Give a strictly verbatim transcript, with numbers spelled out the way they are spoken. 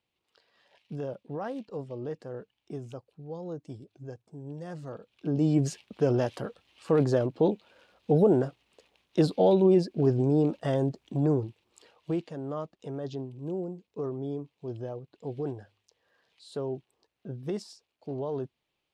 The right of a letter is the quality that never leaves the letter. For example, غنة is always with mim and noon. We cannot imagine noon or mim without غنة. So this quality